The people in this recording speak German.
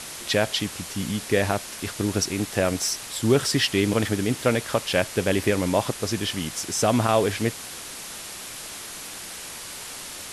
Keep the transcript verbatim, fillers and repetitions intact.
ChatGPT eingegeben hat, ich brauche ein internes Suchsystem, wo ich mit dem Intranet kann chatten kann, welche Firmen machen das in der Schweiz. Somehow ist mit